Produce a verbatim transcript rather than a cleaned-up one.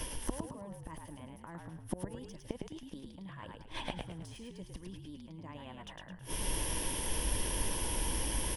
Full-grown specimens are from forty to fifty feet in height and from two to three feet in diameter.